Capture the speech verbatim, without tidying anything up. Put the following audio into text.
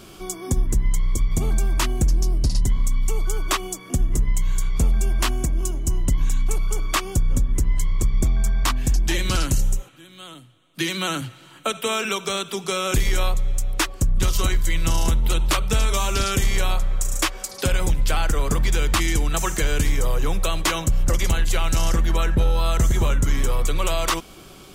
Dime, esto es lo que tú querías. Yo soy fino, esto es trap de galería. Tú eres un charro, Rocky de aquí, una porquería. Yo un campeón, Rocky Marciano, Rocky Balboa, Rocky Balbía. Tengo la ruta.